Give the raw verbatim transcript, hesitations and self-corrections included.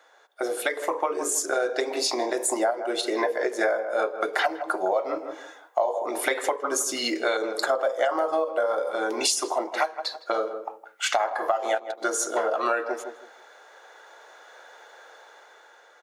Also Flag Football ist, äh, denke ich, in den letzten Jahren durch die N F L sehr äh, bekannt geworden. Auch und Flag Football ist die äh, körperärmere oder äh, nicht so kontaktstarke äh, Variante des äh, American Football.